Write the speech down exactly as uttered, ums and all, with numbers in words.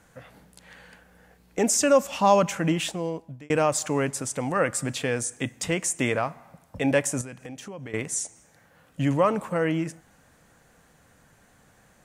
Instead of how a traditional data storage system works, which is it takes data, indexes it into a base, you run queries